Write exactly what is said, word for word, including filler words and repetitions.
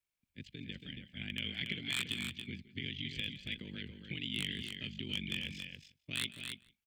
It's been different. And I know, I could imagine, because you said it's like over twenty years of doing this. Like,